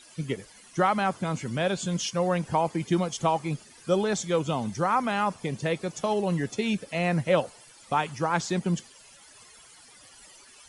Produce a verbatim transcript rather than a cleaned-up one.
You get it. Dry mouth comes from medicine, snoring, coffee, too much talking. The list goes on. Dry mouth can take a toll on your teeth and health. Fight dry symptoms